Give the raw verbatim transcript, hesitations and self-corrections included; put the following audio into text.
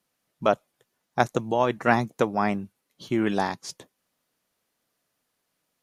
But, as the boy drank the wine, he relaxed.